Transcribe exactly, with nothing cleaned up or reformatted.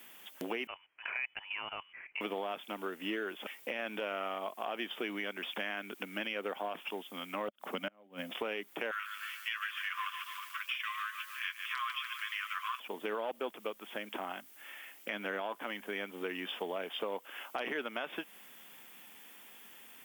way over the last number of years. And uh, obviously we understand that many other hospitals in the north, Quesnel, Williams Lake, Terrace, University Hospital, Prince George, and College, and many other hospitals, they were all built about the same time. And they're all coming to the end of their useful life. So I hear the message